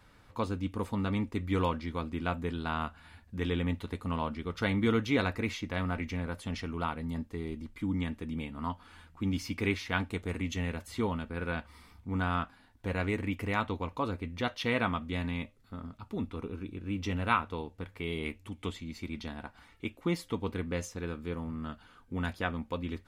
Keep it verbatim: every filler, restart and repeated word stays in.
cosa di profondamente biologico al di là della, dell'elemento tecnologico. Cioè in biologia la crescita è una rigenerazione cellulare, niente di più, niente di meno, no? Quindi si cresce anche per rigenerazione, per, una, per aver ricreato qualcosa che già c'era ma viene eh, appunto ri- rigenerato, perché tutto si, si rigenera. E questo potrebbe essere davvero un, una chiave un po' di, le-